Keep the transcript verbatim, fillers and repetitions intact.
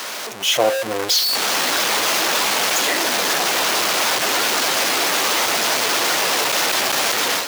and sharpeners.